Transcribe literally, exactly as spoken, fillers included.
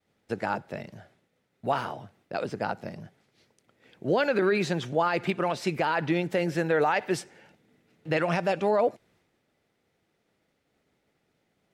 It's a God thing. Wow, that was a God thing. One of the reasons why people don't see God doing things in their life is they don't have that door open.